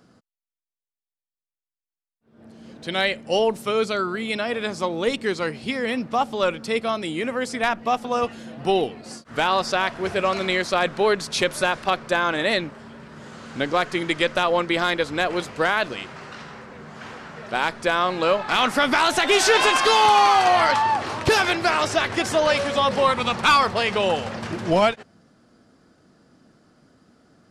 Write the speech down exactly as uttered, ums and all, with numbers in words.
Tonight, old foes are reunited as the Lakers are here in Buffalo to take on the University at Buffalo Bulls. Valisak with it on the near side, boards, chips that puck down and in. Neglecting to get that one behind his net was Bradley. Back down low, out from Valisak, he shoots and scores! Kevin Valisak gets the Lakers on board with a power play goal. What?